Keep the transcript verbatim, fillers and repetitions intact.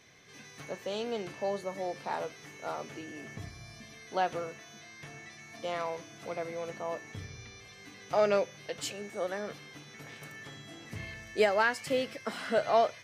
the thing and pulls the whole cat of uh, the lever down, whatever you want to call it. Oh no, the chain fell down. Yeah, last take. all